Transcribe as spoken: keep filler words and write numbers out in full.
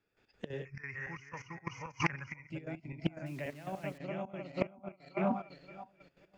eh, de discursos que en definitiva han engañado, han engañado,